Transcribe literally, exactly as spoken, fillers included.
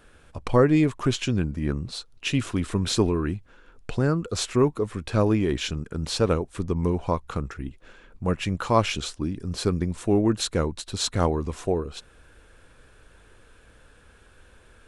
A party of Christian Indians, chiefly from Sillery, planned a stroke of retaliation and set out for the Mohawk country, marching cautiously and sending forward scouts to scour the forest.